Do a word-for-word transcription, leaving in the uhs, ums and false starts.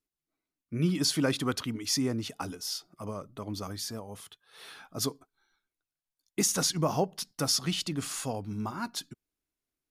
Nie ist vielleicht übertrieben. Ich sehe ja nicht alles, aber darum sage ich sehr oft. Also, ist das überhaupt das richtige Format